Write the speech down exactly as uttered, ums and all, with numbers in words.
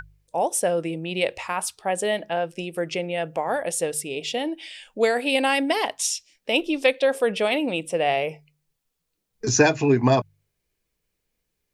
also the immediate past president of the Virginia Bar Association, where he and I met. Thank you, Victor, for joining me today. It's absolutely my